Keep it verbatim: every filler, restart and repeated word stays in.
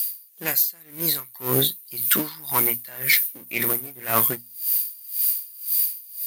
La salle mise en cause est toujours en étage ou éloignée de la rue.